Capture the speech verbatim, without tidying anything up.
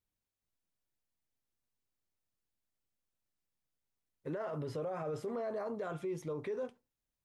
لا بصراحة، بس هم يعني عندي على الفيس لو كده.